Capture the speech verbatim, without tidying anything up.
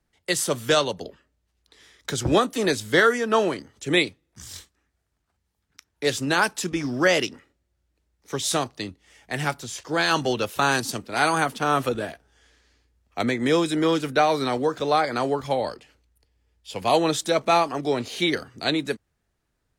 it's available. Because one thing that's very annoying to me is not to be ready for something and have to scramble to find something. I don't have time for that. I make millions and millions of dollars and I work a lot and I work hard. So if I want to step out, I'm going here. I need to